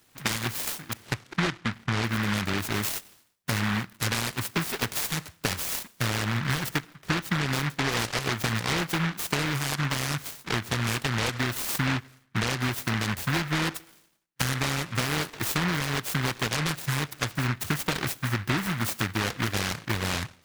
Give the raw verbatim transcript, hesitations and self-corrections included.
Genau die Nummer durch ist. Ähm, aber es ist exakt das. Ähm, ja, es gibt kurzen Moment, wo er gerade seine Origin-Story haben darf, äh, von Michael Morbius zu Morbius, dem Vampir wird. Aber weil Sony ja jetzt schon seit geraumer Zeit auf diesem Trichter ist, diese Bösewichte der ihrer, ihrer